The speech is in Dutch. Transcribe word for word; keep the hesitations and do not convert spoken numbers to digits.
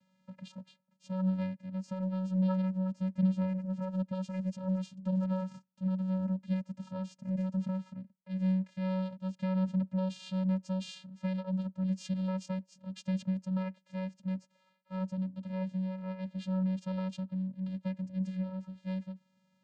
Samenwerken met Samenwijze Maling wordt georganiseerd en verder pas ergens anders donderdag door de Europajecten te gast in Ratenvragen. Ik denk uh, dat Carlo van der Plas, uh, net als vele andere politici de laatste tijd ook steeds meer te maken krijgt met haat en bedreigingen. Haar eigen zoon heeft daar laatst ook een indrukwekkend interview over gegeven.